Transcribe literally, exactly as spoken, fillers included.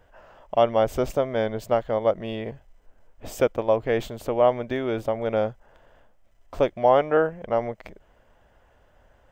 on my system, and it's not going to let me set the location. So what I'm going to do is I'm going to click monitor, and I'm going to